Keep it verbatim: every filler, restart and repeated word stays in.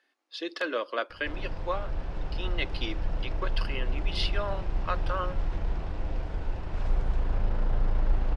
C'est alors la première fois qu'une équipe de quatrième division atteint